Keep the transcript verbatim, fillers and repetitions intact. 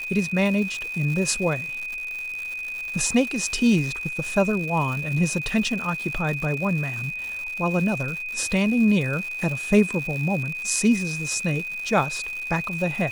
It is managed in this way. The snake is teased with the feather wand and his attention occupied by one man, while another, standing near at a favorable moment, seizes the snake just back of the head.